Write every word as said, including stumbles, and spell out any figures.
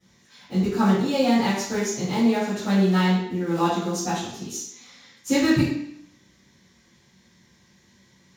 and become an E A N expert in any of her twenty-nine neurological specialties. Silvia